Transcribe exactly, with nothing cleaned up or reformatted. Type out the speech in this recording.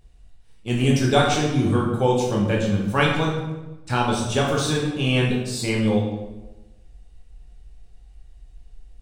In the introduction, you heard quotes from Benjamin Franklin, Thomas Jefferson, and Samuel